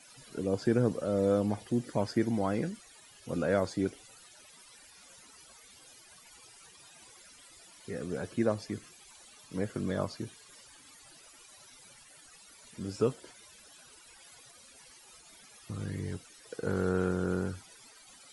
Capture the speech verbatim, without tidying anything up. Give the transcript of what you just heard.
العصير هبقى محطوط في عصير معين ولا اي عصير؟ يعني اكيد عصير، مية في المية عصير بالظبط. طيب آه